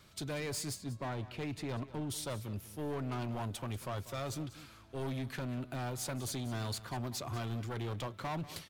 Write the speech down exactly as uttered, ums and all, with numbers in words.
Today assisted by Katie on oh seven four nine one two five thousand, or you can uh, send us emails, comments at highland radio dot com.